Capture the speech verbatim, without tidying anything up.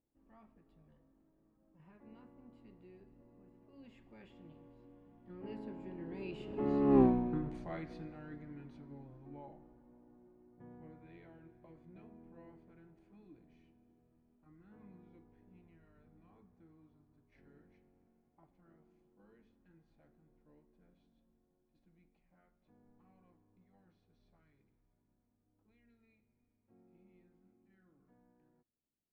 Prophet to men, I have nothing to do with foolish questionings and lists of generations, and fights and arguments of all the law, for they are of no profit and foolish. A man whose opinion are not those of the church, after a first and second protest, is to be kept out of your society. Clearly, he is